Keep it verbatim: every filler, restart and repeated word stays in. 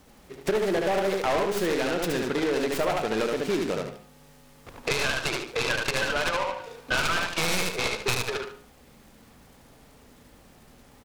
tres de la tarde a once de la noche en el periodo del Exabasto, en el Hotel Hilton. Es así, es así, Álvaro. Nada más que... Eh,